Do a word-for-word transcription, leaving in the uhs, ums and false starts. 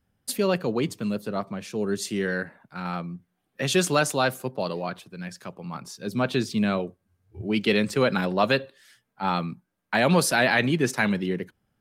I feel like a weight's been lifted off my shoulders here. Um, it's just less live football to watch for the next couple months. As much as, you know, we get into it and I love it. Um, I almost, I, I need this time of the year to